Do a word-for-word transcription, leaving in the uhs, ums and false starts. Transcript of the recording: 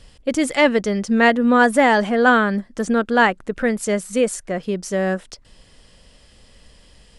"It is evident Mademoiselle Helene does not like the Princess Ziska," he observed.